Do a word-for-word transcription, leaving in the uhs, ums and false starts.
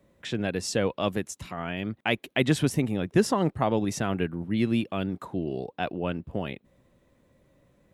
that is so of its time. I, I just was thinking, like, this song probably sounded really uncool at one point.